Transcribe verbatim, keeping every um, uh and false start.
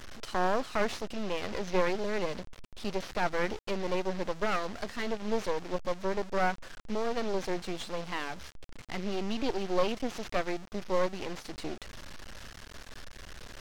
A tall, harsh-looking man is very learned. He discovered, in the neighborhood of Rome, a kind of lizard with a vertebra more than lizards usually have, and he immediately laid his discovery before the Institute.